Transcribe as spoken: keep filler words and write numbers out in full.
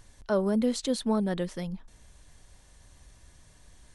Oh, and there's just one other thing.